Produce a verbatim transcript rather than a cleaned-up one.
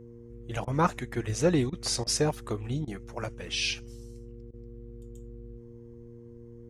Il remarque que les Aléoutes s'en servent comme ligne pour la pêche.